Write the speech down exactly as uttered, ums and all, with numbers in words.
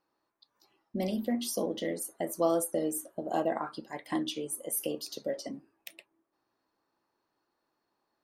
Many French soldiers, as well as those of other occupied countries, escaped to Britain.